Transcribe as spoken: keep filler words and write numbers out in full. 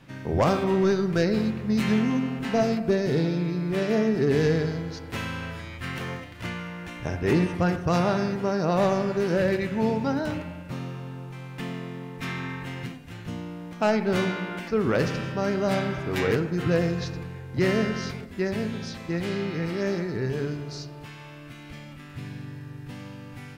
What will make me do my best? And if I find my hard-headed woman, I know the rest of my life will be blessed. Yes, yes, yes.